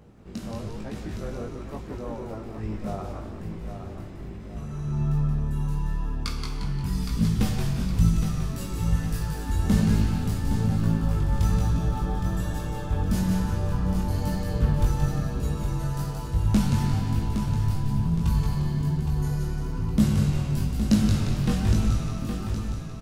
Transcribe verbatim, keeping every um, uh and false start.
Take you further over crocodile down the bar.